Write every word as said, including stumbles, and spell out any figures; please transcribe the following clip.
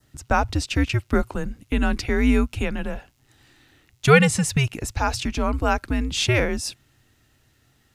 It's Baptist Church of Brooklyn in Ontario, Canada. Join us this week as Pastor John Blackman shares